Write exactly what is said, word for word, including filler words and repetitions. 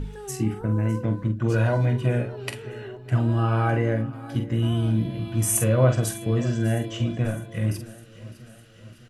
específica, né? Então, pintura realmente é, é uma área que tem pincel, essas coisas, né? Tinta é